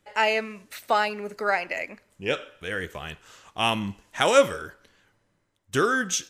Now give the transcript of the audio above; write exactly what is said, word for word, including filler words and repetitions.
I am fine with grinding. Yep, very fine. Um, however, Dirge